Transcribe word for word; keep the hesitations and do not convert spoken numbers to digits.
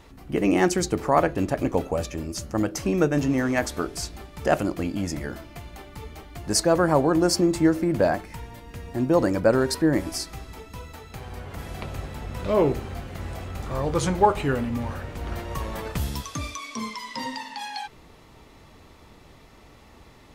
Getting answers to product and technical questions from a team of engineering experts, definitely easier. Discover how we're listening to your feedback and building a better experience. Oh, Carl doesn't work here anymore.